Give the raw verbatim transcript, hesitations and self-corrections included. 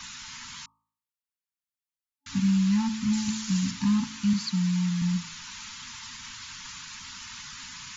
Приятные и до измены.